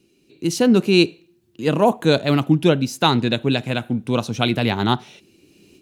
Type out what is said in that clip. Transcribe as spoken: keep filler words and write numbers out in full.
essendo che il rock è una cultura distante da quella che è la cultura sociale italiana,